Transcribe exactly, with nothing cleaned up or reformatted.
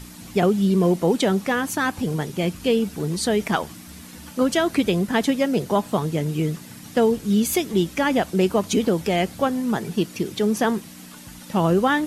有義務保障加沙平民嘅基本需求。澳洲決定派出一名國防人員到以色列加入美國主導嘅軍民協調中心。台灣